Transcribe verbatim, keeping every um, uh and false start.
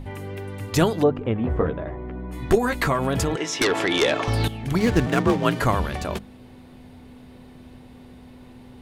Don't look any further. Borat Car Rental is here for you. We're the number one car rental.